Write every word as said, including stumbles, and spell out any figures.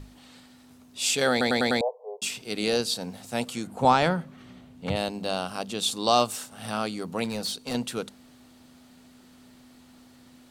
sharing it is. And thank you, choir. And uh, I just love how you're bringing us into it.